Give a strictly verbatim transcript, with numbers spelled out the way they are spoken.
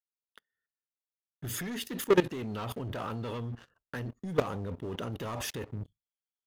Befürchtet wurde demnach unter anderem ein Überangebot an Grabstätten.